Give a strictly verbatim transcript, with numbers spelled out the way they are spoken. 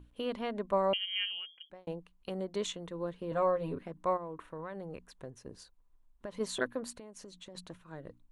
He had had to borrow from the bank in addition to what he had already had borrowed for running expenses, but his circumstances justified it.